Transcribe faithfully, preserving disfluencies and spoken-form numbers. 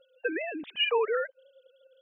the man's shoulder.